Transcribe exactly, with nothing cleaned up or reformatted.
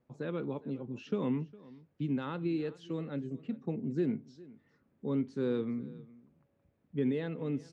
selber überhaupt nicht auf dem Schirm, wie nah wir jetzt schon an diesen Kipppunkten sind. Und ähm, wir nähern uns